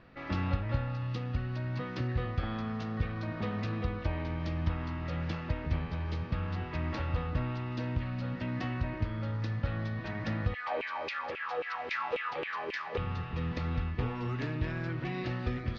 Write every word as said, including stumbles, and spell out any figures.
Ordinary things